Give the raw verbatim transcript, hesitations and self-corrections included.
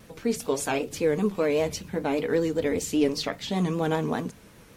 preschool sites here in Emporia to provide early literacy instruction and one-on-one.